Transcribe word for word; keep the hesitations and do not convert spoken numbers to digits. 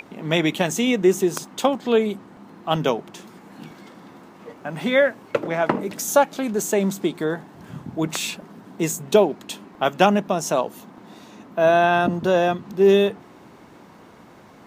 Maybe you can see this is totally undoped. And here we have exactly the same speaker, which is doped. I've done it myself. And um, the